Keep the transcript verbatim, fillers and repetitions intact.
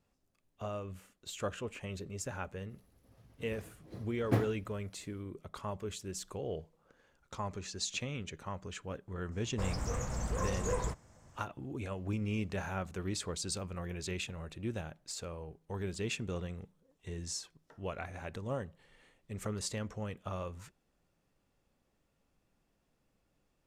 of structural change that needs to happen if we are really going to accomplish this goal, accomplish this change, accomplish what we're envisioning. Then uh, you know, we need to have the resources of an organization in order to do that. So organization building is what I had to learn. And from the standpoint of